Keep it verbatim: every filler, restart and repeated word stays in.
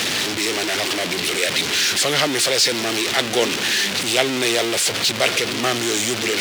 bi imaani alhaqnaa bi zurriyaatihim fa nga xam ne fa la seen maam yi àggoon yàlla na yàlla fab ci barket maam yooyu yóbbu leen